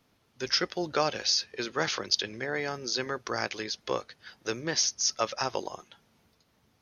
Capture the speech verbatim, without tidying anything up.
The triple goddess is referenced in Marion Zimmer Bradley's book The Mists of Avalon.